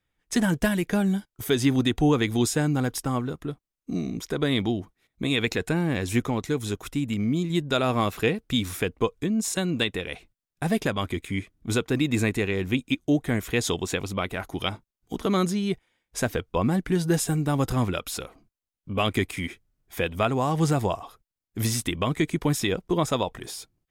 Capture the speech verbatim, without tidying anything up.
Tu sais, dans le temps à l'école, là, vous faisiez vos dépôts avec vos scènes dans la petite enveloppe. Là. Hum, c'était bien beau. Mais avec le temps, à ce vieux compte-là vous a coûté des milliers de dollars en frais, puis vous ne faites pas une scène d'intérêt. Avec la Banque Q, vous obtenez des intérêts élevés et aucun frais sur vos services bancaires courants. Autrement dit, ça fait pas mal plus de scènes dans votre enveloppe, ça. Banque Q. Faites valoir vos avoirs. Visitez banque q point c a pour en savoir plus.